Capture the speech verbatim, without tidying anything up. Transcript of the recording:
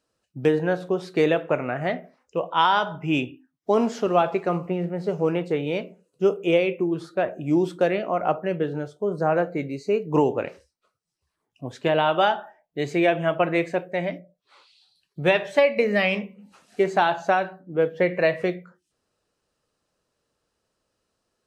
Business को scale up करना है तो आप भी उन शुरुआती कंपनीज में से होने चाहिए जो एआई टूल्स का यूज करें और अपने बिजनेस को ज़्यादा तेजी से ग्रो करें। उसके अलावा जैसे कि आप यहाँ पर देख सकते हैं, वेबसाइट डिजाइन के साथ साथ वेबसाइट ट्रैफिक